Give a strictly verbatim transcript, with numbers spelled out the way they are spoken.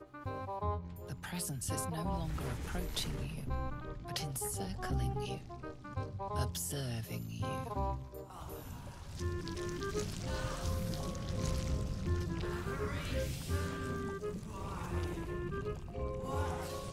The presence is no longer approaching you, but encircling you, observing you.